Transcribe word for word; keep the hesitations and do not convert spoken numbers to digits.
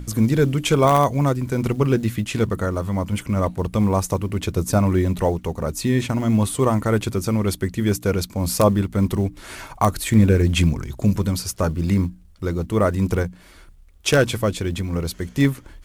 Zgândire duce la una dintre întrebările dificile pe care le avem atunci când ne raportăm la statutul cetățeanului într-o autocrație, și anume măsura în care cetățeanul respectiv este responsabil pentru acțiunile regimului. Cum putem să stabilim legătura dintre ceea ce face regimul respectiv